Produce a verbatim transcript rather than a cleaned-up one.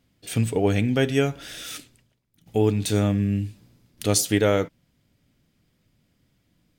fünf Euro hängen bei dir und ähm, du hast weder